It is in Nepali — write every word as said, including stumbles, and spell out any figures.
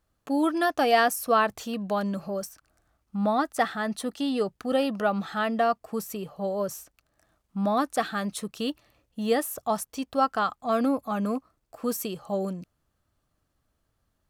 पूर्णतया स्वार्थी बन्नुहोस्, म चाहन्छु कि यो पुरै ब्रह्माण्ड खुसी होओस्, म चाहन्छु कि यस अस्तित्वका अणु अणु खुसी होऊन्।